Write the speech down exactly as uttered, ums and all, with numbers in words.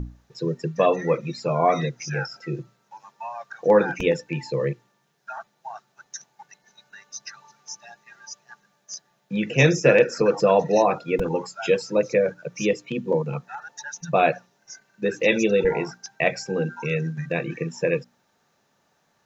so it's above what you saw on the P S two. Or the P S P, sorry. You can set it so it's all blocky and it looks just like a, a P S P blown up. But this emulator is excellent in that you can set it